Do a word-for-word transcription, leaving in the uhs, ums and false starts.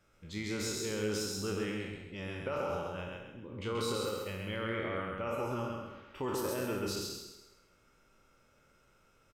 Jesus is living in Bethlehem, and Joseph and Mary are in Bethlehem towards the end of this